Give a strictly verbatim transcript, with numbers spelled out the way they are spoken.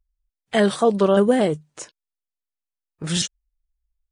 الخضروات.